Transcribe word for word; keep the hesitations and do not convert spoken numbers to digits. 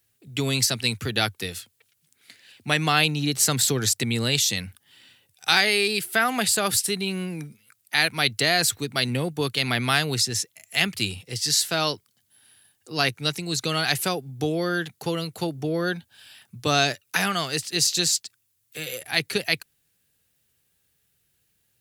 doing something productive. My mind needed some sort of stimulation. I found myself sitting at my desk with my notebook and my mind was just empty. It just felt like nothing was going on. I felt bored, quote unquote bored, but I don't know. It's it's just I could I